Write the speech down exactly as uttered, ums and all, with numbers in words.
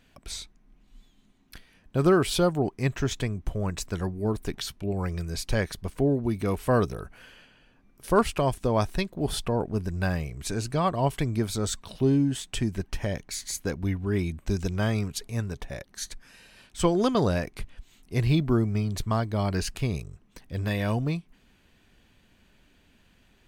Now, there are several interesting points that are worth exploring in this text before we go further. First off, though, I think we'll start with the names, as God often gives us clues to the texts that we read through the names in the text. So Elimelech in Hebrew means my God is king, and Naomi